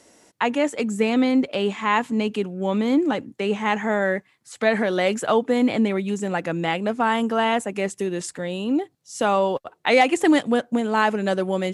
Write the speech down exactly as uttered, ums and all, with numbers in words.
I guess, examined a half-naked woman. Like, they had her spread her legs open, and they were using like a magnifying glass, I guess, through the screen. So I, I guess they went, went went live with another woman.